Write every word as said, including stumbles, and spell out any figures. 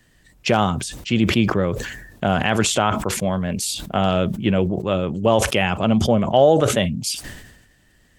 jobs, G D P growth, uh, average stock performance, uh, you know, uh, wealth gap, unemployment, all the things.